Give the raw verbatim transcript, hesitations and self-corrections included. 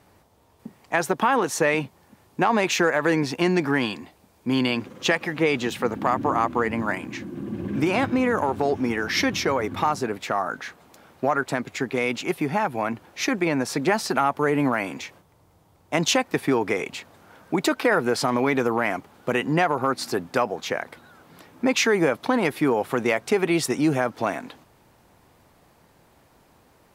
As the pilots say, now make sure everything's in the green, meaning check your gauges for the proper operating range. The amp meter or voltmeter should show a positive charge. Water temperature gauge, if you have one, should be in the suggested operating range. And check the fuel gauge. We took care of this on the way to the ramp, but it never hurts to double check. Make sure you have plenty of fuel for the activities that you have planned.